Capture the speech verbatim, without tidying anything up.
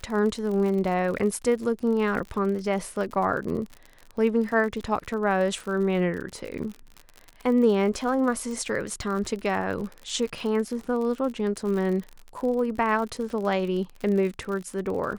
turned to the window and stood looking out upon the desolate garden, leaving her to talk to Rose for a minute or two. And then, telling my sister it was time to go, shook hands with the little gentleman, coolly bowed to the lady, and moved towards the door.